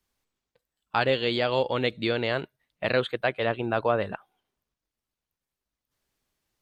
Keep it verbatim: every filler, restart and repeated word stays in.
Are gehiago honek dioenean, errausketak eragindakoa dela.